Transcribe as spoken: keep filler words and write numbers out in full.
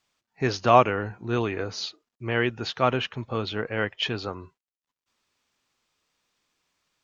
His daughter, Lilias, married the Scottish composer Eric Chisholm.